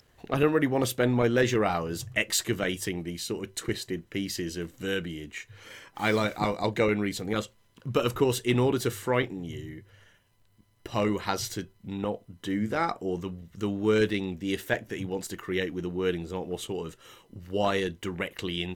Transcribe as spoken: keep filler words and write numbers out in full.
I don't really want to spend my leisure hours excavating these sort of twisted pieces of verbiage. I like, I'll, I'll go and read something else. But of course, in order to frighten you, Poe has to not do that, or the the wording, the effect that he wants to create with the wording is not more sort of wired directly into